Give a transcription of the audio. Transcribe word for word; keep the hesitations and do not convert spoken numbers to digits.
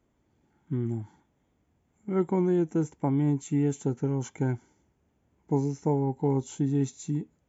No. Wykonuję test pamięci, jeszcze troszkę. Pozostało około trzydzieści